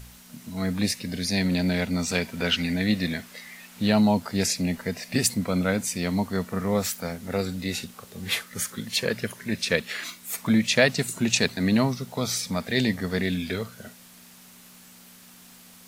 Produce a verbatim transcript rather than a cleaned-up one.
Мои близкие друзья меня, наверное, за это даже ненавидели. Я мог, если мне какая-то песня понравится, я мог ее просто раз в десять потом еще раз включать и включать. Включать и включать. На меня уже косо смотрели и говорили: Леха,